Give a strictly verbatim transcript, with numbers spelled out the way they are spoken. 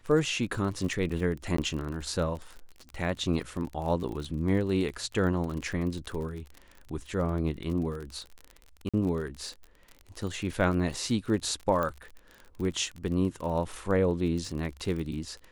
First, she concentrated her attention on herself, detaching it from all that was merely external and transitory, withdrawing it inwards, inwards, until she found that secret spark which, beneath all frailties and activities,